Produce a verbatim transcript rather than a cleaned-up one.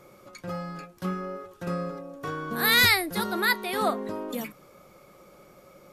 あー、ちょっと待ってよ。いや